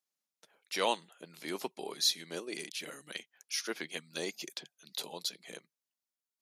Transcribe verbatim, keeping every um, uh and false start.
John and the other boys humiliate Jeremy, stripping him naked and taunting him.